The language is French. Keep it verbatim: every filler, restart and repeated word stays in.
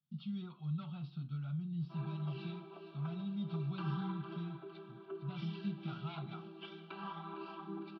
Situé au nord-est de la municipalité, dans la limite voisine qui est d'Astigarraga.